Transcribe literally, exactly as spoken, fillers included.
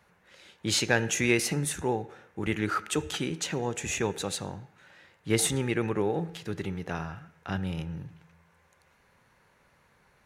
이 시간 주의 생수로 우리를 흡족히 채워주시옵소서. 예수님 이름으로 기도드립니다. 아멘.